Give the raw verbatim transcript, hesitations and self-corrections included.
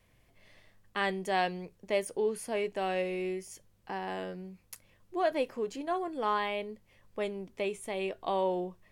And um, there's also those, um, what are they called? You know, online when they say, oh,